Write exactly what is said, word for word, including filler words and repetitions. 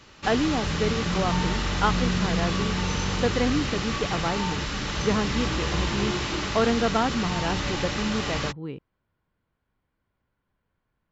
علی عسکری خواقی عاقل خاں رازی سترہویں صدی کے اوائل میں جہانگیر کے عہد میں اورنگ آباد مہاراشٹر دکن میں پیدا ہوئے۔